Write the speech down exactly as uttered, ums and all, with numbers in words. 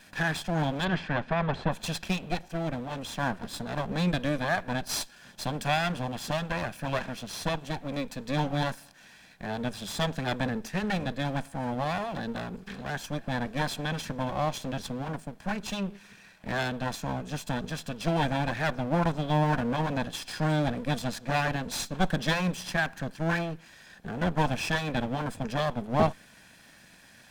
pastoral ministry, I find myself just can't get through it in one service. And I don't mean to do that, but it's sometimes on a Sunday I feel like there's a subject we need to deal with. And this is something I've been intending to deal with for a while. And um, last week we had a guest minister, Brother Austin, did some wonderful preaching. And uh, so just a, just a joy, though, to have the word of the Lord and knowing that it's true and it gives us guidance. The book of James, chapter three. Now, I know Brother Shane did a wonderful job of welcoming.